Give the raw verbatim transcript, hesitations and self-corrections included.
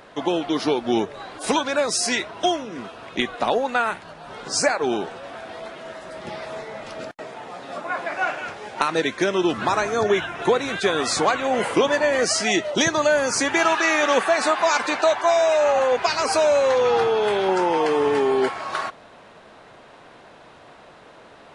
O gol do jogo. Fluminense um, Itaúna zero. Americano do Maranhão e Corinthians. Olha o Fluminense. Lindo lance. Birubiru fez o corte, tocou, balançou.